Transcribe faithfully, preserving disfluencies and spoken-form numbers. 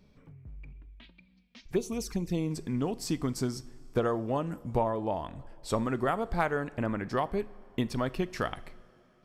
This list contains note sequences that are one bar long. So I'm going to grab a pattern and I'm going to drop it into my kick track.